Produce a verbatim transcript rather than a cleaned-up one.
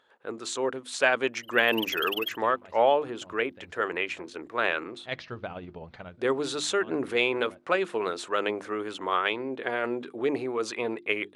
and the sort of savage grandeur which marked all his great determinations and plans, extra valuable and kind of. There was a certain vein of playfulness running through his mind, and when he was in a